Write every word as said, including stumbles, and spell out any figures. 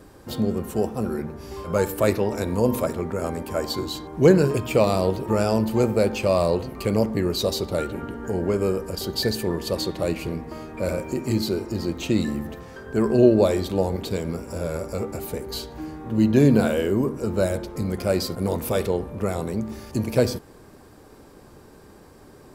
It's more than four hundred, both fatal and non-fatal drowning cases. When a child drowns, whether that child cannot be resuscitated or whether a successful resuscitation uh, is, uh, is achieved, there are always long-term uh, effects. We do know that in the case of a non-fatal drowning, in the case of